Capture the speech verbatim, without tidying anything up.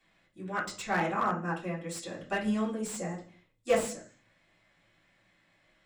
You want to try it on, Matvei understood, but he only said, "Yes, sir."